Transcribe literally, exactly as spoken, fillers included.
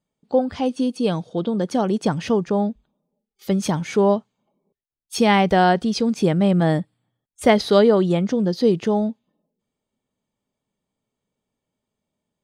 公开接见活动的教理讲授中分享说，亲爱的弟兄姐妹们，在所有严重的罪中，